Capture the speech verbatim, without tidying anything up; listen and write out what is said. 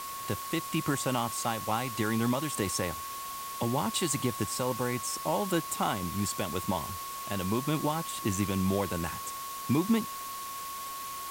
to fifty percent off site-wide during their Mother's Day sale. A watch is a gift that celebrates all the time you spent with Mom. And a Movement watch is even more than that. Movement